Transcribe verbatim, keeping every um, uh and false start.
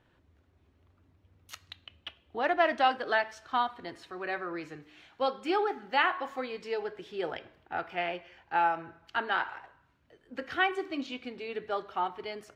What about a dog that lacks confidence for whatever reason? Well, deal with that before you deal with the healing, okay? Um, I'm not... The kinds of things you can do to build confidence